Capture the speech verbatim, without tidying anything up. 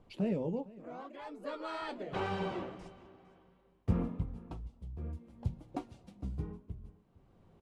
Šta je ovo? Program za mlade!